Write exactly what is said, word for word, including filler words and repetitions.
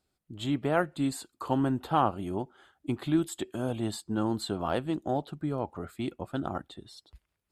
Ghiberti's "Commentario" includes the earliest known surviving autobiography of an artist.